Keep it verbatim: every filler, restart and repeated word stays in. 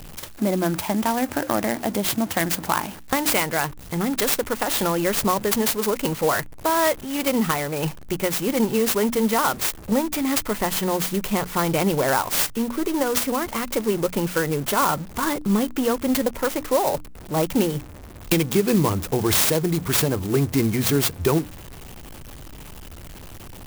Minimum ten dollars per order. Additional terms apply. I'm Sandra, and I'm just the professional your small business was looking for. But you didn't hire me because you didn't use LinkedIn Jobs. LinkedIn has professionals you can't find anywhere else, including those who aren't actively looking for a new job, but might be open to the perfect role, like me. In a given month, over seventy percent of LinkedIn users don't